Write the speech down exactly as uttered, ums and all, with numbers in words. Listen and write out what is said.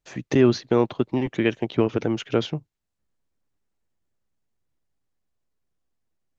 futé, aussi bien entretenu que quelqu'un qui aurait fait de la musculation?